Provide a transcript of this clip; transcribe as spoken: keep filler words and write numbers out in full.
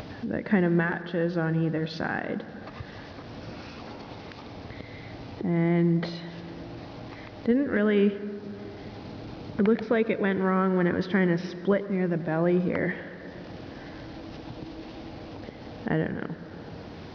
that kind of matches on either side. And didn't really, it looks like it went wrong when it was trying to split near the belly here. I don't know.